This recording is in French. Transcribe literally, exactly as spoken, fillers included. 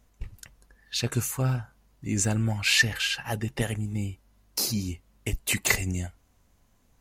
Chaque fois, les Allemands cherchent à déterminer qui est ukrainien.